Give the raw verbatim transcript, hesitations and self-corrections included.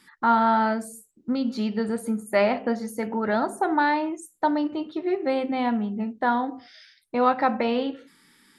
as medidas, assim, certas de segurança, mas também tem que viver, né, amiga. Então, eu acabei